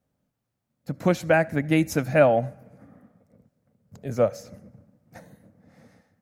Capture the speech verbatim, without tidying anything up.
to push back the gates of hell is us.